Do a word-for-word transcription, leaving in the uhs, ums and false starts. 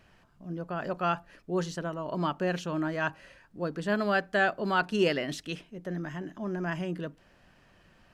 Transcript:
On joka, joka vuosisadalla on oma persoona ja voipi sanoa, että oma kielenskin, että nämähän on nämä henkilöt.